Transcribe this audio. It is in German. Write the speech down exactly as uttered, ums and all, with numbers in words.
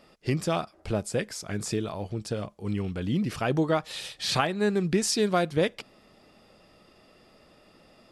hinter Platz sechs. Ein Zähler auch unter Union Berlin. Die Freiburger scheinen ein bisschen weit weg.